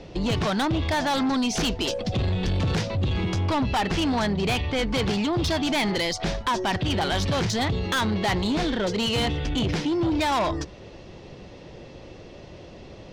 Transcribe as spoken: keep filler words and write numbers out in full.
i econòmica del municipi. Compartim-ho en directe de dilluns a divendres, a partir de les dotze, amb Daniel Rodríguez i Fini Lleó.